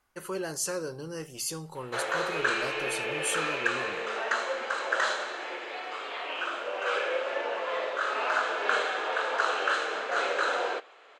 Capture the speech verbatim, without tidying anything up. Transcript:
Este fue lanzado en una edición con los cuatro relatos en un solo volumen.